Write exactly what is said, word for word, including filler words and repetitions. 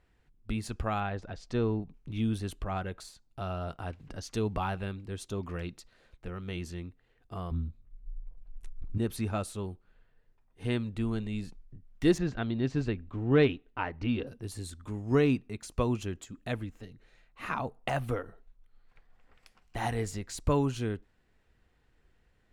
be surprised. I still use his products. Uh, I, I still buy them. They're still great. They're amazing. Um, Nipsey Hussle, him doing these. This is, I mean, this is a great idea. This is great exposure to everything. However, that is exposure